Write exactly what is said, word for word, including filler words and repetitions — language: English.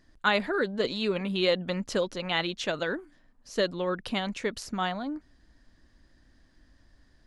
"I heard that you and he had been tilting at each other," said Lord Cantrip, smiling.